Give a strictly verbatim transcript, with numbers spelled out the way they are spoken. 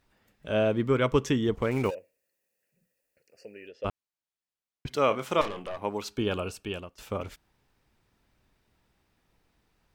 Eh, vi börjar på tio poäng då. Som lyder så här. Utöver Frölunda har vår spelare spelat för